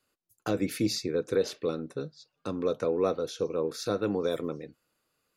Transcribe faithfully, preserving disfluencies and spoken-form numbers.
Edifici de tres plantes amb la teulada sobrealçada modernament.